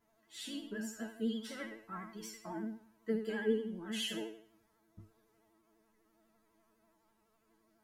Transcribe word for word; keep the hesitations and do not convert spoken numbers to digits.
She was a featured artist on The Garry Moore Show.